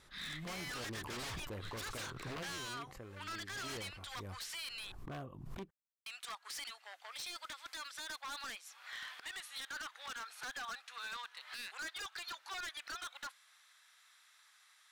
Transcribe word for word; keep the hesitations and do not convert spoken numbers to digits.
mwanzo ni disaster koska tunajua Italy ni mtu wa kusini. Ni mtu wa kusini huko huko. Ulishii kutafuta msaada kwa Harmonize? Mimi sijataka kuwa na msaada wa mtu yoyote. Mm. Unajua ukija uko unajipanga kutafuta